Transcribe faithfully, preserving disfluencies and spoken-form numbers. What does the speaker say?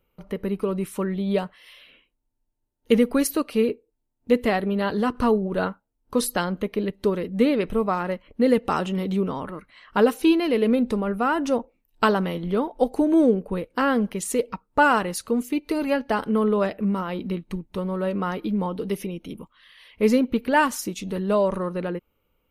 pericolo di follia, ed è questo che determina la paura costante che il lettore deve provare nelle pagine di un horror. Alla fine l'elemento malvagio ha la meglio, o comunque, anche se appare sconfitto, in realtà non lo è mai del tutto, non lo è mai in modo definitivo. Esempi classici dell'horror della letteratura